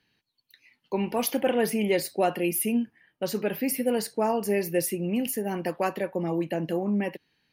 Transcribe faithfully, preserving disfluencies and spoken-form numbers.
Composta per les illes quatre i cinc, la superfície de les quals és de cinc mil setanta-quatre coma vuitanta-un metres.